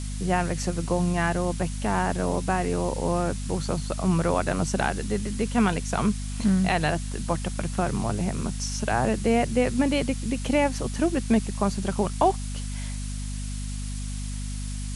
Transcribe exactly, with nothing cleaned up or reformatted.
järnvägsövergångar och bäckar och berg och, och bostadsområden och sådär. Det, det, det kan man liksom, mm. eller ett borttappade föremål i hemmet och sådär. Det, det, men det, det, det krävs otroligt mycket koncentration och